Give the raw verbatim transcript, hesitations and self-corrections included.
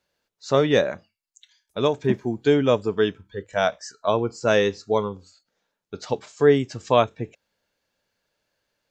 So yeah, a lot of people do love the Reaper pickaxe. I would say it's one of the top three to five pickaxes